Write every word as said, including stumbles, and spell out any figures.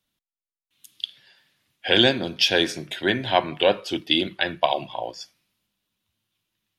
Helen und Jason Quinn haben dort zudem ein Baumhaus.